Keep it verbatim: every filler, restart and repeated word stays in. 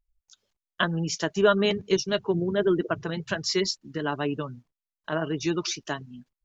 Administrativament és una comuna del departament francès de l'Avairon, a la regió d'Occitània.